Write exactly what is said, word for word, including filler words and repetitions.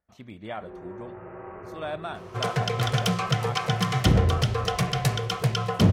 提比利亚的途中，苏莱曼在海